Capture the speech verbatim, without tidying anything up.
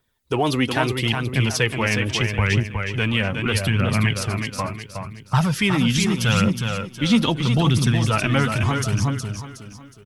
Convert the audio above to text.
The ones we the can ones keep we can in a safe way, in a cheap way, way, then yeah, then let's yeah, do that. That makes sense. I have a feeling you just need to, you just need to open the borders to these like American hunters.